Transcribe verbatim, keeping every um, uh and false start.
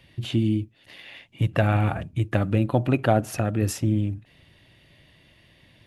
E, e tá, e tá bem complicado, sabe? Assim,